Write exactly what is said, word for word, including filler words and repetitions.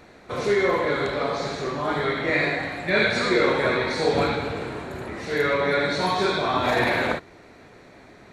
A three-year-old girl dances for Mario again. No two-year-old girl is forward. The three-year-old girl is sponsored by